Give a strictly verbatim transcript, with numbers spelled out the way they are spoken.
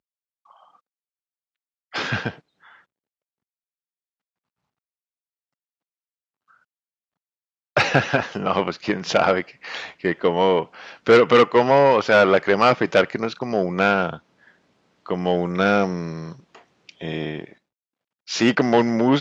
No, pues quién sabe que, que cómo, pero, pero cómo, o sea, la crema de afeitar que no es como una, como una, mm, eh, sí, como un mousse